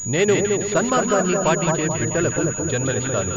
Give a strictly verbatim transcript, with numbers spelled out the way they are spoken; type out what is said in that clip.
నేను సన్మార్గాన్ని పాటించే బిడ్డలకు జన్మనిస్తాను.